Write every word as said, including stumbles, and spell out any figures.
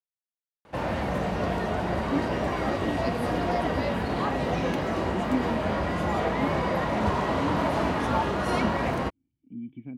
이 기사